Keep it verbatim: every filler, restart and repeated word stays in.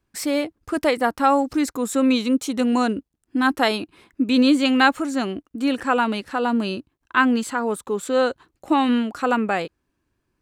से फोथायजाथाव फ्रिजखौसो मिजिं थिदोंमोन, नाथाय बिनि जेंनाफोरजों डिल खालामै खालामै आंनि साहसखौसो खम खालामबाय।